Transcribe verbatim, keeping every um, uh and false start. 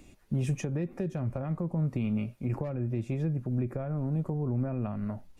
Gli succedette Gianfranco Contini, il quale decise di pubblicare un unico volume all'anno.